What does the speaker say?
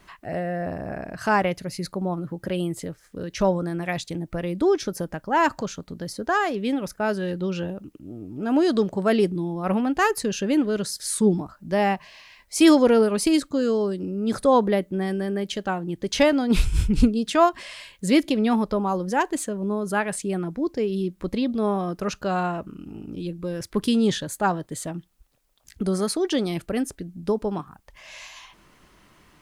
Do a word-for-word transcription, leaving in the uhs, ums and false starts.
е, харять російськомовних українців, чого вони нарешті не перейдуть, що це так легко, що туди-сюди. І він розказує дуже, на мою думку, валідну аргументацію, що він вирос в Сумах, де всі говорили російською, ніхто, блядь, не, не, не читав ні Тичину, ні, ні, нічого. Звідки в нього то мало взятися, воно зараз є набуте, і потрібно трошки, якби, спокійніше ставитися до засудження і, в принципі, допомагати.